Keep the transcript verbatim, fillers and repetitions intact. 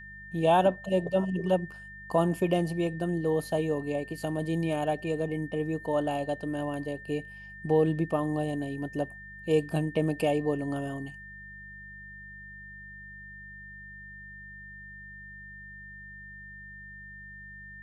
यार अब तो एकदम मतलब कॉन्फिडेंस भी एकदम लो सा ही हो गया है कि समझ ही नहीं आ रहा कि अगर इंटरव्यू कॉल आएगा तो मैं वहां जाके बोल भी पाऊंगा या नहीं। मतलब एक घंटे में क्या ही बोलूंगा मैं उन्हें।